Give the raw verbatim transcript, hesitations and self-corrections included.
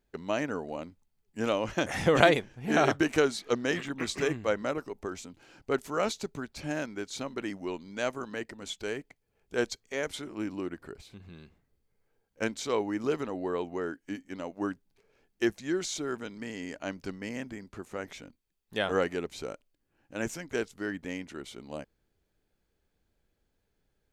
a minor one, you know. Right. Yeah. Because a major mistake by a medical person. But for us to pretend that somebody will never make a mistake, that's absolutely ludicrous. Mm-hmm. And so we live in a world where, you know, we're, if you're serving me, I'm demanding perfection, yeah, or I get upset. And I think that's very dangerous in life.